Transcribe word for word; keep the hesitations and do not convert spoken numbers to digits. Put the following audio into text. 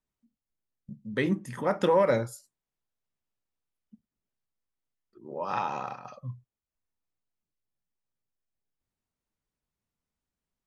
Veinticuatro horas. Wow.